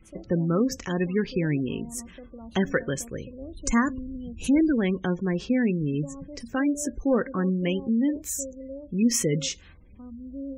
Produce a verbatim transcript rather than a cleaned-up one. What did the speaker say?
the most out of your hearing aids effortlessly. Tap Handling of my hearing aids to find support on maintenance, usage,